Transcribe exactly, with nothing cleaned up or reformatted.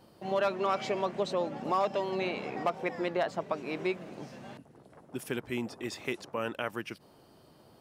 Murag no action magkusog, mao tong ni bakpit media sa pag-ibig. The Philippines is hit by an average of